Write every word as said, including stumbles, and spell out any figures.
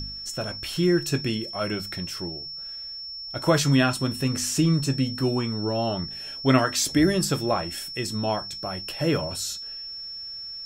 that appear to be out of control. A question we ask when things seem to be going wrong, when our experience of life is marked by chaos